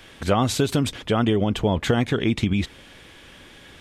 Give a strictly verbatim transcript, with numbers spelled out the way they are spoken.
Exhaust systems, John Deere one twelve tractor, A T V.